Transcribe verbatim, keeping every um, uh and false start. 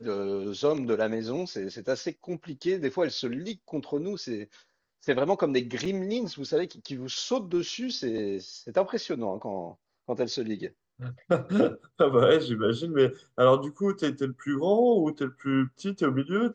euh, hommes de la maison, c'est c'est assez compliqué. Des fois, elles se liguent contre nous. C'est c'est vraiment comme des gremlins, vous savez, qui, qui vous sautent dessus. C'est c'est impressionnant hein, quand, quand elles se liguent. Ah bah ouais, j'imagine. Mais alors, du coup, t'es, t'es le plus grand ou t'es le plus petit, t'es au milieu?